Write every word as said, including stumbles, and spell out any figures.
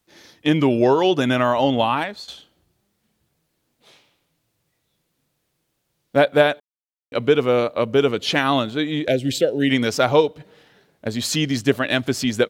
in the world and in our own lives. That that a bit of a, a bit of a challenge. As we start reading this, I hope as you see these different emphases that